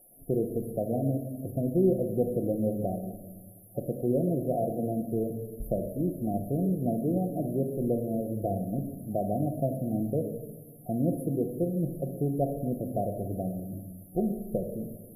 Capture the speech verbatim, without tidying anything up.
który przedstawiamy, znajduje odzwierciedlenie w danych. Oczekujemy, że argumenty przeciw naszym znajdują odzwierciedlenie w danych, badaniach konsumentów, a nie w subiektywnych odczuciach niepopartych danych. Punkt trzeci.